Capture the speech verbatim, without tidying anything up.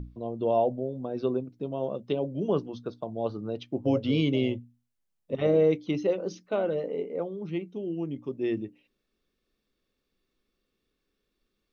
o nome do álbum, mas eu lembro que tem, uma, tem algumas músicas famosas, né? Tipo Houdini. É que esse, é- esse cara é, é um jeito único dele.